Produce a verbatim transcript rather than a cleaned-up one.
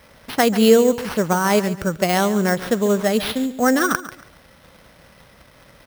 this ideal to survive and prevail in our civilization or not?